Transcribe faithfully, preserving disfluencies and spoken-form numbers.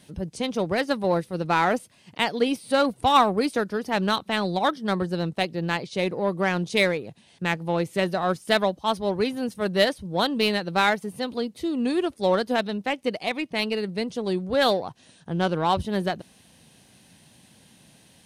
potential reservoirs for the virus. At least so far, researchers have not found large numbers of infected nightshade or ground cherry. McAvoy says there are several possible reasons for this, one being that the virus is simply too new to Florida to have infected everything it eventually will. Another option is that the